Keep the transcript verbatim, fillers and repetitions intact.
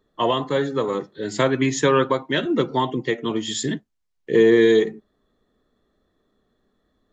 avantajı da var. E, sadece bilgisayar olarak bakmayalım da kuantum teknolojisini. E,